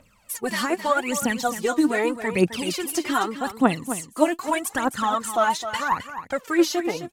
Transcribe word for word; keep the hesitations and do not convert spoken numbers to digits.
With high-quality essentials you'll be wearing for vacations to come with Quince. Go to quince dot com slash pack for free shipping